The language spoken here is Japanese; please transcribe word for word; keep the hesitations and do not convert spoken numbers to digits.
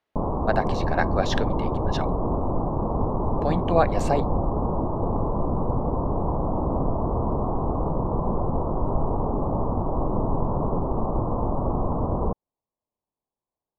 また記事から詳しく見ていきましょう。ポイントは野菜。